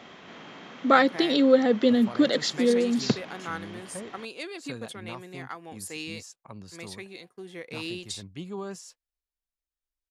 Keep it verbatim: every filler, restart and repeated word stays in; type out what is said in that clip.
But I think it Okay. would have been a good Make sure you keep experience. it anonymous. I Communicate mean, even if you so put that your name in there, nothing I won't is say it. Make sure misunderstood. you include your Nothing is age. ambiguous